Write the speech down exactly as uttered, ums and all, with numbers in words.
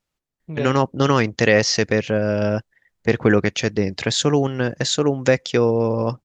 Non Vero. ho, non ho interesse per, eh, per quello che c'è dentro, è solo un, è solo un vecchio.